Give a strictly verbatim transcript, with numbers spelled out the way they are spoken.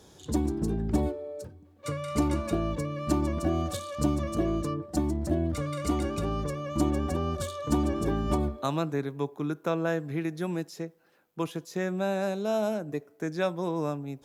আমাদের বকুল তলায় ভিড় জমেছে, বসেছে মেলা, দেখতে যাব আমি